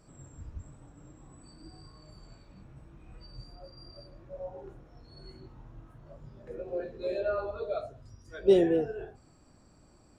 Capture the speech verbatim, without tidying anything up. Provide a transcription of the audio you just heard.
Bem, bem.